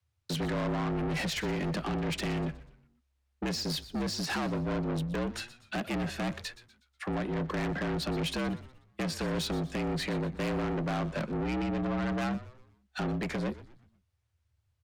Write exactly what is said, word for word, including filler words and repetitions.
as we go along in the history, and to understand this is this is how the world was built, uh, in effect, from what your grandparents understood. Yes, there are some things here that they learned about that we needed to learn about, um, because it,